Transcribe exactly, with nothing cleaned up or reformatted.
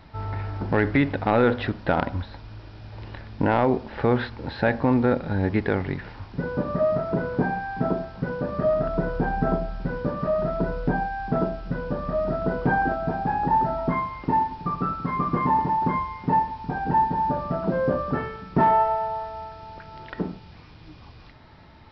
Repeat other two times. Now first, second uh, guitar riff.